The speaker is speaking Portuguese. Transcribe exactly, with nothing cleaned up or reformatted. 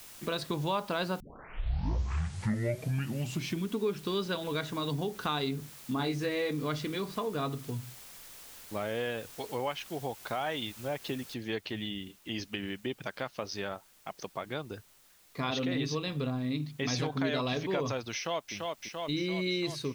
Parece que eu vou atrás até... Um sushi muito gostoso é um lugar chamado Hokkaido, mas é, eu achei meio salgado, pô. Lá é... Eu acho que o Hokkaido não é aquele que veio aquele ex-B B B pra cá fazer a, a propaganda? Cara, acho eu nem é vou lembrar, hein? Esse mas a comida é lá é fica boa. Atrás do shopping? Shop, shop, Isso, shop,